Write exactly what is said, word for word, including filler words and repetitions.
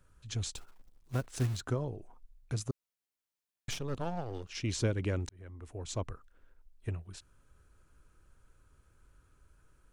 Just let things go, as the shall at all, she said again to him before supper. You know, was